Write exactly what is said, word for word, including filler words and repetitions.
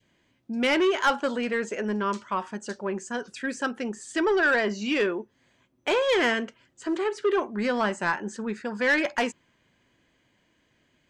Many of the leaders in the nonprofits are going so, through something similar as you, and sometimes we don't realize that, and so we feel very isolated.